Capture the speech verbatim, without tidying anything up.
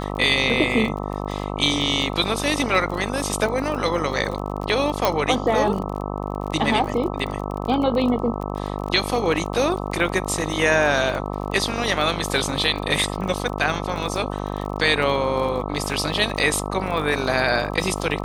Eh, sí. Y pues no sé, si me lo recomiendas, si está bueno, luego lo veo. Yo favorito... O sea, dime, ajá, dime, ¿sí? dime. No, no, dime tú. Yo favorito creo que sería... Es uno llamado mister Sunshine. Eh, no fue tan famoso, pero mister Sunshine es como de la... Es histórico.